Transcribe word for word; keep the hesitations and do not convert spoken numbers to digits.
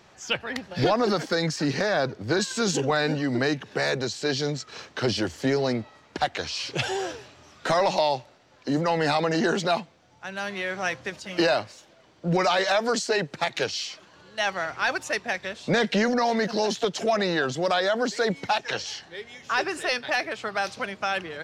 One of the things he had, this is when you make bad decisions because you're feeling peckish. Carla Hall, you've known me how many years now? I've known you for like fifteen years. Yeah. Would I ever say peckish? Never. I would say peckish. Nick, you've known me close to twenty years. Would I ever say peckish? Maybe you should. I've been saying peckish for about twenty-five years.